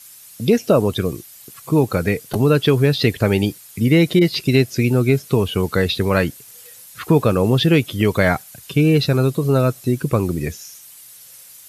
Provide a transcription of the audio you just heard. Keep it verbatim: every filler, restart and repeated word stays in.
ゲストはもちろん、福岡で友達を増やしていくために、リレー形式で次のゲストを紹介してもらい、福岡の面白い起業家や経営者などとつながっていく番組です。